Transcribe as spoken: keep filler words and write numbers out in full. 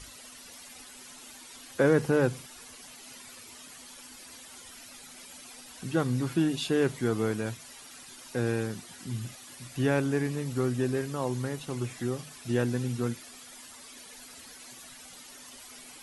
Evet, evet. Hocam Luffy şey yapıyor böyle. e, Diğerlerinin gölgelerini almaya çalışıyor. Diğerlerinin göl